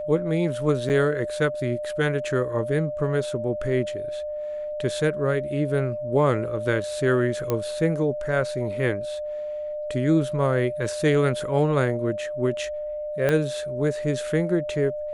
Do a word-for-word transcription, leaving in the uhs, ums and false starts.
What means was there except the expenditure of impermissible pages to set right even one of that series of single passing hints, to use my assailant's own language, which, as with his fingertip